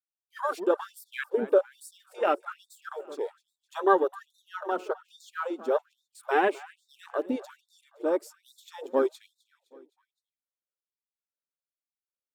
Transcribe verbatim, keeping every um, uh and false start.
ઇન્ટરનેશનલથી આધારિત રમત છે, જેમાં વધુ પ્રમાણમાં શક્તિશાળી જમ્પ, સ્મેશ અને અતિ ઝડપી રિફ્લેક્સ એક્સચેન્જ હોય છે.